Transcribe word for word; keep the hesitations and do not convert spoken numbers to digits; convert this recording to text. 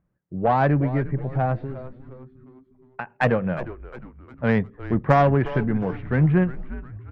Why do we give people passes? I, I don't know. I mean, we probably should be more stringent.